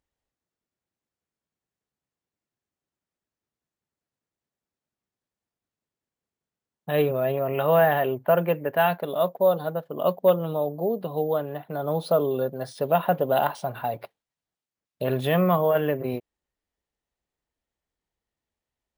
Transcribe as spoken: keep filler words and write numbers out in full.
أيوه، أيوه، اللي هو الtarget بتاعك الأقوى، الهدف الأقوى اللي موجود هو إن إحنا نوصل إن السباحة تبقى أحسن حاجة، الgym هو اللي بي